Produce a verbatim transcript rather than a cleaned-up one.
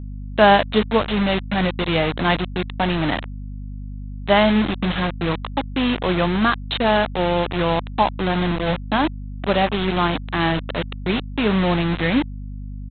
but just watching those kind of videos, and I just do twenty minutes. Then you can have your coffee or your matcha or your hot lemon water, whatever you like as a treat for your morning drink.